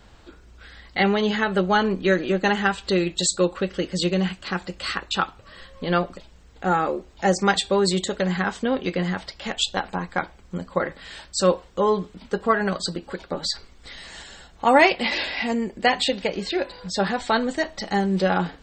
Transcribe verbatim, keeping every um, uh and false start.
And when you have the one, you're you're going to have to just go quickly because you're going to have to catch up. You know, uh, as much bow as you took in a half note, you're going to have to catch that back up in the quarter. So all the quarter notes will be quick bows. All right, and that should get you through it. So have fun with it, and uh,